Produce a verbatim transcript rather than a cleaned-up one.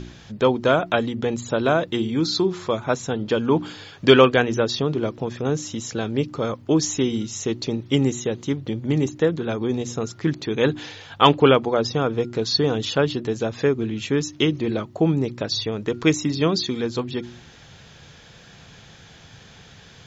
Daouda Ali Ben Salah et Youssouf Hassan Diallo de l'organisation de la conférence islamique O C I. C'est une initiative du ministère de la Renaissance culturelle en collaboration avec ceux en charge des affaires religieuses et de la communication. Des précisions sur les objectifs